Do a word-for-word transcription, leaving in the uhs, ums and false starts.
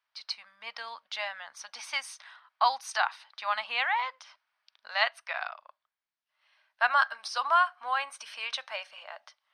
to two Middle German. So this is old stuff. Do you want to hear it? Let's go. Wenn man im Sommer morgens die Filterpfeife hört,